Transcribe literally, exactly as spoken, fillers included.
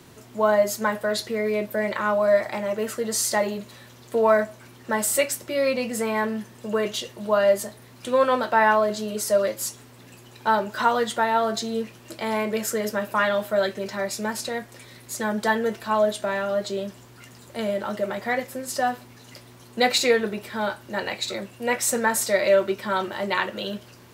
was my first period for an hour, and I basically just studied for my sixth period exam, which was dual enrollment biology, so it's um, college biology, and basically is my final for like the entire semester. So now I'm done with college biology, and I'll get my credits and stuff. Next year it'll become, not next year, next semester it'll become anatomy.